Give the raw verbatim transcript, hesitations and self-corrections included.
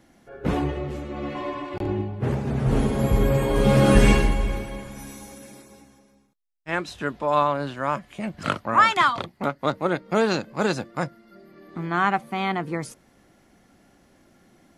Hamster ball is rocking. Rhino! What, what, what is it? What is it? What? I'm not a fan of your...